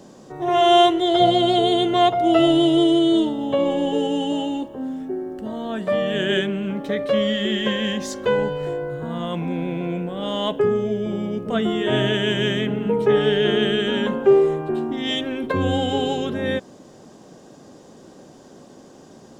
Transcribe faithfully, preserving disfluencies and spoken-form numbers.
阿姆玛布巴彦克基斯科阿姆玛布巴彦克金托的